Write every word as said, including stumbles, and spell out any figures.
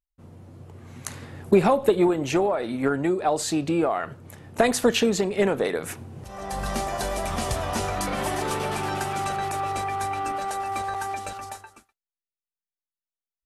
We hope that you enjoy your new L C D arm. Thanks for choosing Innovative.